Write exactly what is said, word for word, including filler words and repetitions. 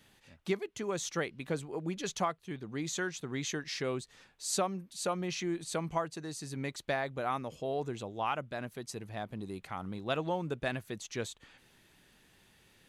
Yeah. Give it to us straight, because we just talked through the research. The research shows some some issues, some parts of this is a mixed bag, but on the whole, there's a lot of benefits that have happened to the economy, let alone the benefits just